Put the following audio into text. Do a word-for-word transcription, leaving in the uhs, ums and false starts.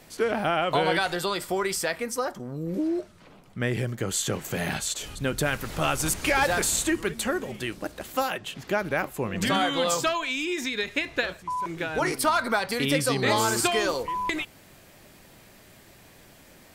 Havoc. Oh my god, there's only forty seconds left? Ooh. Mayhem goes so fast. There's no time for pauses. God, that... the stupid turtle, dude. What the fudge? He's got it out for me, man. Dude, Sorry, it's so easy to hit that f***ing gun. What are you talking about, dude? It easy, takes a man. lot of skill. So